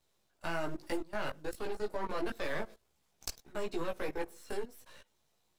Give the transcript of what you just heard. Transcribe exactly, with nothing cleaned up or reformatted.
Um, and yeah, this one is a Gourmand Affair by Dua Fragrances.